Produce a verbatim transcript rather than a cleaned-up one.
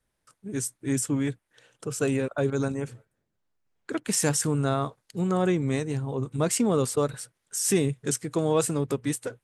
es, es subir. Entonces ahí, ahí ves la nieve. Creo que se hace una, una hora y media o máximo dos horas. Sí, es que como vas en autopista.